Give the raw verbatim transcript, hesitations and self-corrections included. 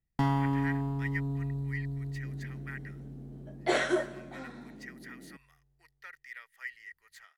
अय्यप्पन कोइलको छेउछाउबाट मङ्गलमको छेउछाउसम्म उत्तरतिर फैलिएको छ।